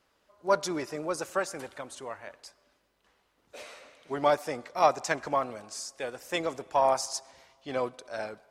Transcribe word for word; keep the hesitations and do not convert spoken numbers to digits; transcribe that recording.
what do we think? What's the first thing that comes to our head? We might think, ah, oh, the Ten Commandments. They're the thing of the past. You know, uh,